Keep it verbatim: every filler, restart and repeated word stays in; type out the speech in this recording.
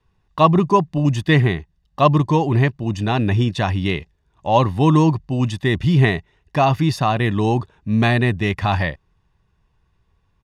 قبر کو پوجتے ہیں، قبر کو انہیں پوجنا نہیں چاہیے، اور وہ لوگ پوجتے بھی ہیں کافی سارے لوگ میں نے دیکھا ہے.